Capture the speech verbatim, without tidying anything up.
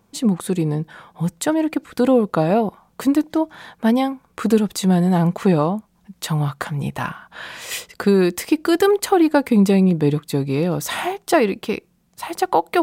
씨 목소리는 어쩜 이렇게 부드러울까요? 근데 또 마냥 부드럽지만은 않고요. 정확합니다. 그 특히 끄듬 처리가 굉장히 매력적이에요. 살짝 이렇게 살짝 꺾여